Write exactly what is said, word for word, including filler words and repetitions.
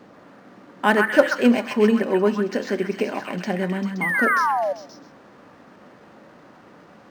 Are the curbs aimed at cooling the overheated certificate of entitlement market?